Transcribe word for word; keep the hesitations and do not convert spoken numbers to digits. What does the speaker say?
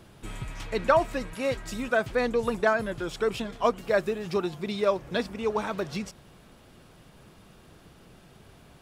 And don't forget to use that FanDuel link down in the description. I hope you guys did enjoy this video. Next video we'll have a G T A